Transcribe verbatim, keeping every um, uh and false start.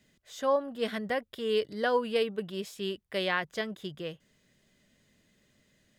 ꯁꯣꯝꯒꯤ ꯍꯟꯗꯛꯀꯤ ꯂꯧ ꯌꯩꯕꯒꯤꯁꯤ ꯀꯌꯥ ꯆꯪꯈꯤꯒꯦ?